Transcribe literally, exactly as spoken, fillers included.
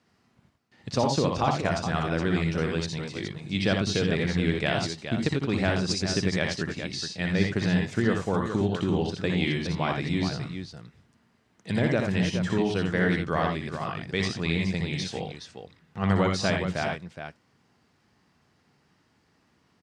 It's also a podcast now that I really enjoy listening to. Each episode they interview a guest who typically has a specific expertise, and they present three or four cool tools that they use and why they use them. In their definition, tools are very broadly defined, basically anything useful. On their website, in fact,